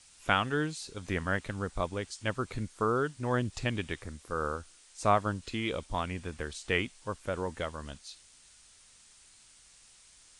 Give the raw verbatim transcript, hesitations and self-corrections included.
Founders of the American republics never conferred nor intended to confer sovereignty upon either their state or federal governments.